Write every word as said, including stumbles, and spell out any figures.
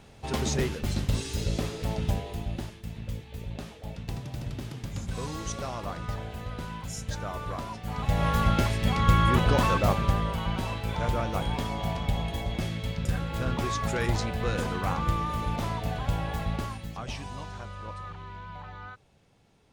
to the sailors. Oh, starlight, star bright, you've got the love that I like. Turn this crazy bird around. I should not have got on.